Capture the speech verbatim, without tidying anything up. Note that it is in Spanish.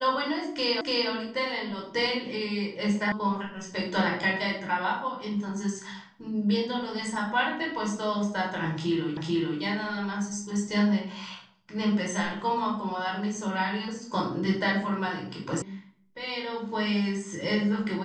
Lo bueno es que, que ahorita en el hotel eh, está con respecto a la carga de trabajo, entonces mm, viéndolo de esa parte, pues todo está tranquilo, tranquilo. Ya nada más es cuestión de, de empezar como a acomodar mis horarios con, de tal forma de que pues, pero pues es lo que voy